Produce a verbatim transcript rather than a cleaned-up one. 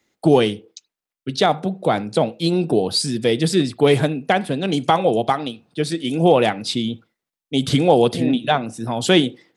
鬼比较不管这种因果是非，就是鬼很单纯，那你帮我我帮你，就是银货两讫，你挺我我挺你这样子、嗯、所以